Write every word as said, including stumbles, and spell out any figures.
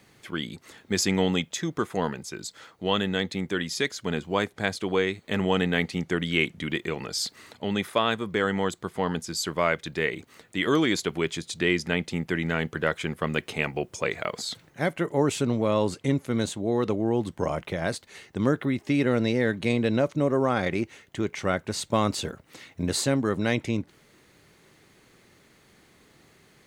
three, missing only two performances, one in nineteen thirty-six when his wife passed away, and one in nineteen thirty-eight due to illness. Only five of Barrymore's performances survive today, the earliest of which is today's nineteen thirty-nine production from the Campbell Playhouse. After Orson Welles' infamous War of the Worlds broadcast, the Mercury Theater on the Air gained enough notoriety to attract a sponsor. In December of nineteen